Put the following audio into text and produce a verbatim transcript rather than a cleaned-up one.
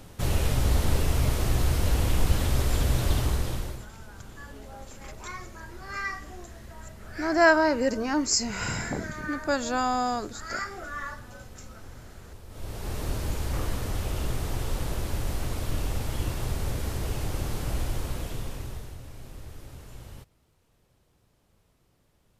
Ну давай вернемся, ну пожалуйста.